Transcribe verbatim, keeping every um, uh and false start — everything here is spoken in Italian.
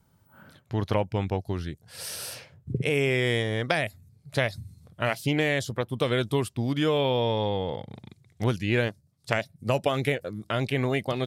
Purtroppo è un po' così. E beh, cioè, alla fine, soprattutto avere il tuo studio vuol dire, cioè, dopo anche, anche noi quando